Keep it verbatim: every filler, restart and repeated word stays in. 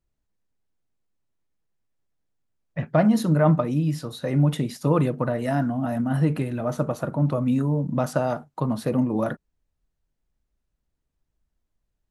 España es un gran país, o sea, hay mucha historia por allá, ¿no? Además de que la vas a pasar con tu amigo, vas a conocer un lugar